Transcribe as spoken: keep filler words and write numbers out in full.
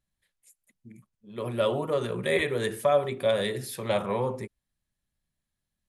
Los laburos de obrero, de fábrica, de eso, la robótica.